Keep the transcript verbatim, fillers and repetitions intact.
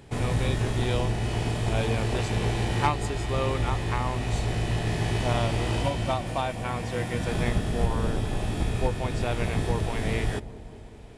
No major deal. Uh, you know, just ounces low, not pounds. Uh, about five pound circuits, I think, for four point seven and four point eight.